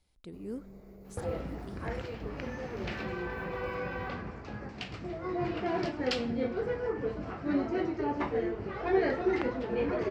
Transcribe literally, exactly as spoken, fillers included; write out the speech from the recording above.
Do you? Saya